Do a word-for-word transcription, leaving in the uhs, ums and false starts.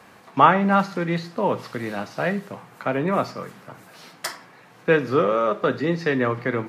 マイナスリストを作りなさいと彼にはそう言ったんです。でずっと人生における